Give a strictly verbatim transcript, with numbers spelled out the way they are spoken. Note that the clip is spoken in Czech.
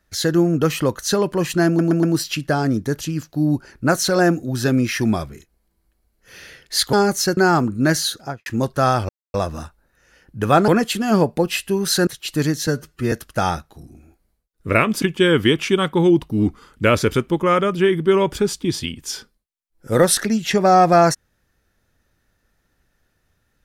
sedm došlo k celoplošnému sčítání tetřívků na celém území Šumavy. Zkoumat se nám dnes až motá hlava. Dva konečného počtu se čtyřicet pět ptáků. V rámci tě většina kohoutků, dá se předpokládat, že jich bylo přes tisíc. Rozklíčovává